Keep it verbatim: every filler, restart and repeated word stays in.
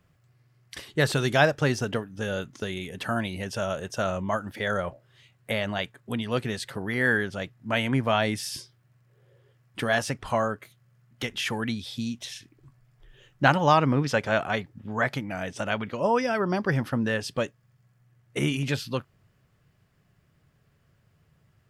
Yeah, so the guy that plays the the the attorney, it's uh it's uh Martin Farrow, and like when you look at his career, it's like Miami Vice, Jurassic Park, Get Shorty, Heat. Not a lot of movies like I, I recognize that I would go, oh yeah, I remember him from this, but he, he just looked